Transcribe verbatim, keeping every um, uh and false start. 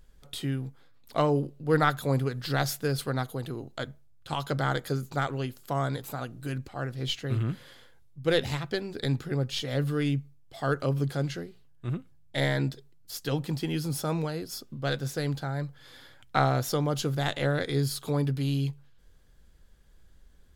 to, oh, we're not going to address this. We're not going to uh, talk about it because it's not really fun. It's not a good part of history. Mm-hmm. But it happened in pretty much every part of the country mm-hmm. and still continues in some ways. But at the same time, uh, so much of that era is going to be